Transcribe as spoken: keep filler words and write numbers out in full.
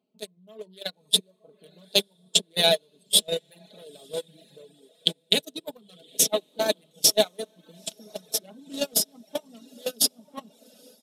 no lo hubiera conocido porque no tengo mucha idea de lo que sucede dentro de la doble u doble u E. Y este tipo, cuando lo empecé a buscar y empecé a ver, porque mucha gente me decía, un video de C M Punk, un video de C M Punk.